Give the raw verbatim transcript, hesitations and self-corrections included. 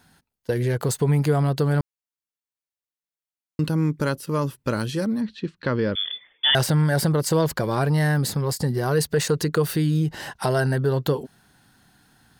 Takže jako vzpomínky mám na tom jenom. On tam pracoval v pražiarnách či v kaviarně? Já jsem, já jsem pracoval v kavárně, my jsme vlastně dělali specialty coffee, ale nebylo to